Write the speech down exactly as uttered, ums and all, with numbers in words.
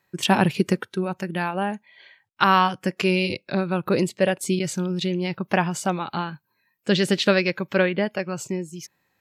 třeba architektů a tak dále. A taky velkou inspirací je samozřejmě jako Praha sama a to, že se člověk jako projde, tak vlastně získá